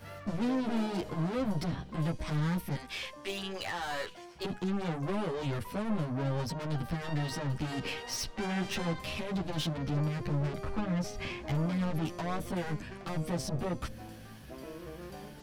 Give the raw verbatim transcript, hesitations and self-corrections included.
really lived the path, and being uh, in, in your role, your former role as one of the founders of the Spiritual Care Division of the American Red Cross, and now the author of this book,